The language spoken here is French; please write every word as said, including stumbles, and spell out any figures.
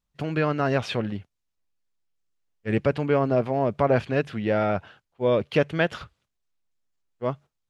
tombée en arrière sur le lit. Elle n'est pas tombée en avant euh, par la fenêtre où il y a quoi, quatre mètres, tu vois?